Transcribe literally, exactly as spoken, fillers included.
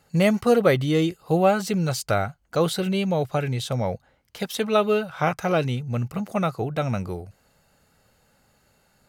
नेमफोर बायदियै हौवा जिम्नास्टा गावसोरनि मावफारिनि समाव खेबसेब्लाबो हा-थालानि मोनफ्रोम खनाखौ दांनांगौ।